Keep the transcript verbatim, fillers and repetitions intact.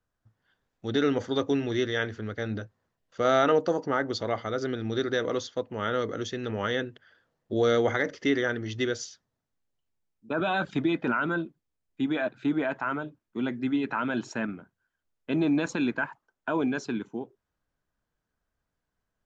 مدير المفروض اكون مدير يعني في المكان ده. فانا متفق معاك بصراحه، لازم المدير ده يبقى له صفات معينه ويبقى له سن معين و- وحاجات كتير يعني، مش دي بس. ده بقى في بيئه العمل. في بيئه في بيئات عمل يقول لك دي بيئه عمل سامه، ان الناس اللي تحت او الناس اللي فوق